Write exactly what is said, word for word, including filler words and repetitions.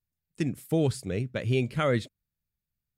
didn't force me, but he encouraged